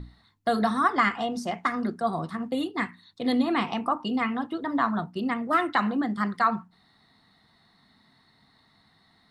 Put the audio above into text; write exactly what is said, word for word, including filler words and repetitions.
Từ đó là em sẽ tăng được cơ hội thăng tiến nè. Cho nên nếu mà em có kỹ năng nói trước đám đông là kỹ năng quan trọng để mình thành công.